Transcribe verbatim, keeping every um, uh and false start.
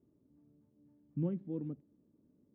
No hay forma